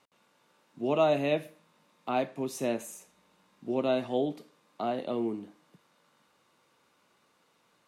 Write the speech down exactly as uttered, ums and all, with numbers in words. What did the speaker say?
What I have, I possess; what I hold, I own.